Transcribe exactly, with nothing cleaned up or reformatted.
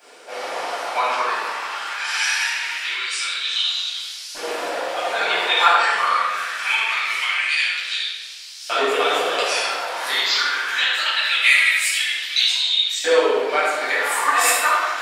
So, what's the